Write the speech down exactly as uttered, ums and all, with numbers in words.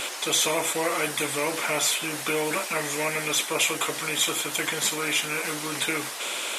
The software I develop has to build and run in a special company-specific installation in Ubuntu.